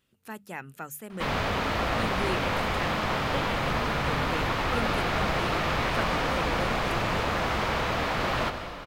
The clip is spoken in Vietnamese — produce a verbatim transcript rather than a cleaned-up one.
va chạm vào xe mình. Nhiều người cho rằng đây là hành động thuận tiện, nhưng tình đồng ý và không thể lớn.